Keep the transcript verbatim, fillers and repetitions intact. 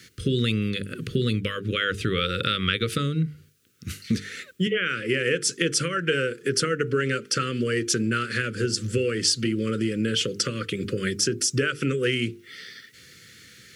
pulling pulling barbed wire through a, a megaphone. yeah, yeah, it's it's hard to it's hard to bring up Tom Waits and not have his voice be one of the initial talking points. It's definitely